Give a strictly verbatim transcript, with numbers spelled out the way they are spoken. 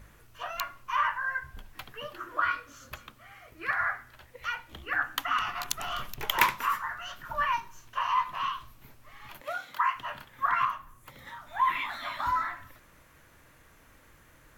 can't ever be quenched. Your, your fantasies can't ever be quenched, can they? You freaking brats! What are you doing?